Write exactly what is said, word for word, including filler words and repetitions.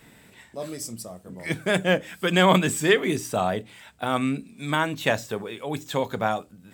Love me some soccer ball. But no, on the serious side, um, Manchester, we always talk about